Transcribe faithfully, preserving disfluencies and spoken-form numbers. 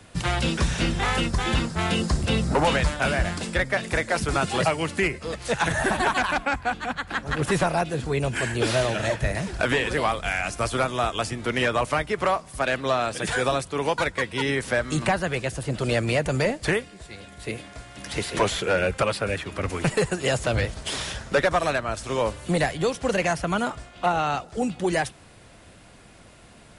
Un moment, a veure, crec que, crec que ha sonat... Les... Agustí. Agustí Serrat avui no em pot lliurar del dret, eh? Bé, és igual, eh, està sonant la, la sintonia del Franqui, però farem la secció de l'Esturgó perquè aquí fem... I casa bé aquesta sintonia amb mi, eh, també? Sí? Sí, sí. Sí, sí. Pues eh, te la cedeixo per avui. Ja està bé. De què parlarem, Esturgó? Mira, jo us portaré cada setmana uh, un pollastre